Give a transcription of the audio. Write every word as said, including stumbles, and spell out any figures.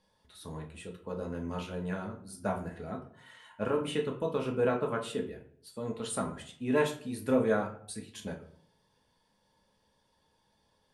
To są jakieś odkładane marzenia z dawnych lat. Robi się to po to, żeby ratować siebie, swoją tożsamość i resztki zdrowia psychicznego.